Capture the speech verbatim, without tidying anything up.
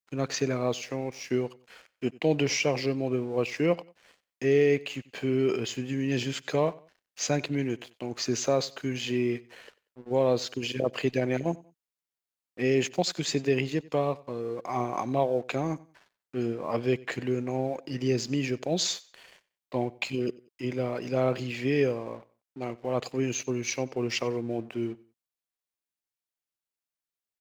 une accélération sur le temps de chargement de voiture et qui peut euh, se diminuer jusqu'à cinq minutes. Donc c'est ça ce que j'ai voilà ce que j'ai appris dernièrement. Et je pense que c'est dirigé par euh, un, un Marocain euh, avec le nom Iliasmi, je pense. Donc euh, il a il a arrivé à ben, voilà, trouver une solution pour le chargement de